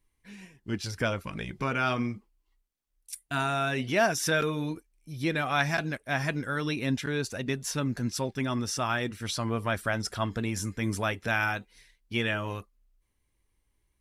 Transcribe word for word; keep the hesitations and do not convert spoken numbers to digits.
which is kind of funny. But um, uh, yeah, so, you know, I had an, I had an early interest. I did some consulting on the side for some of my friends' companies and things like that. You know,